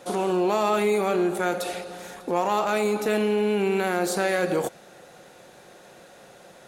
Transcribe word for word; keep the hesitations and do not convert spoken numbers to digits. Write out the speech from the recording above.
نصر الله والفتح ورأيت الناس يدخلون